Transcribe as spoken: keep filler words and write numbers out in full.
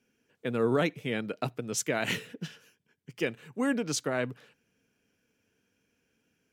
and their right hand up in the sky. Again, weird to describe.